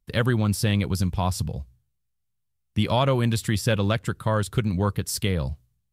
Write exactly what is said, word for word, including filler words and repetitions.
to everyone saying it was impossible. The auto industry said electric cars couldn't work at scale.